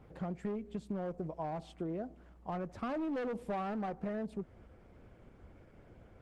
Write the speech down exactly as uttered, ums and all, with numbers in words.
country just north of Austria. On a tiny little farm, my parents were